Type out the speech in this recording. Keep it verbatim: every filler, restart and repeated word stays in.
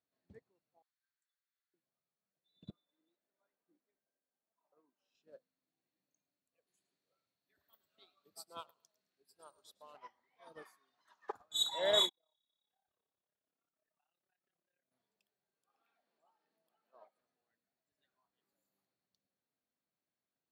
nickel pump. Oh shit. It's not it's not responding. Oh, let's see. There we go.